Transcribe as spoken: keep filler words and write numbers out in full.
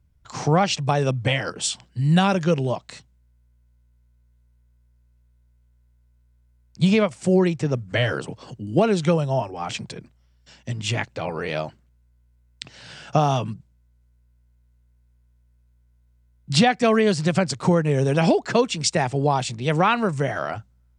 crushed by the Bears. Not a good look. You gave up forty to the Bears. What is going on, Washington? And Jack Del Rio. Um, Jack Del Rio is the defensive coordinator there. The whole coaching staff of Washington. You have Ron Rivera.